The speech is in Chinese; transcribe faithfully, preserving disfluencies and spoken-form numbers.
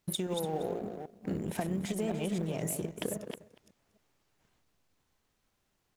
就嗯，反正之间也没什么联系。对，